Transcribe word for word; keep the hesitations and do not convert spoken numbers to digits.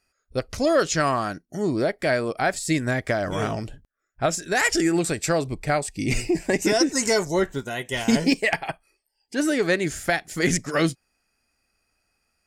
The Clurachon. Ooh, that guy. I've seen that guy around. Yeah. Was, actually, it looks like Charles Bukowski. See, I think I've worked with that guy. Yeah. Just think of any fat-faced, gross